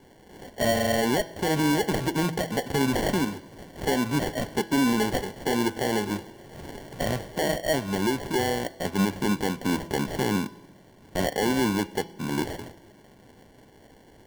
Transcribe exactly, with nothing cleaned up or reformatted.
Uh, what can be, what is the impact that can be seen from this aspect in Malaysia, from the point of view? As far as Malaysia, as a Muslim country is concerned, I always look at Malaysia.